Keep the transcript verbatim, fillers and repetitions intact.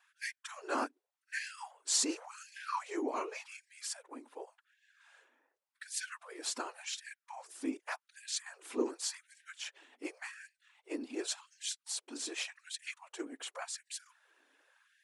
I do not now see how you are leading me, said Wingfold, considerably astonished at both the aptness and fluency with which a man in his host's position was able to express himself.